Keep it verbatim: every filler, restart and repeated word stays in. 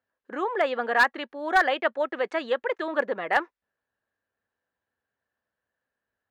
ரூம்ல இவங்க ராத்திரி பூரா லைட்ட போட்டு வச்சா எப்படி தூங்குறது மேடம்?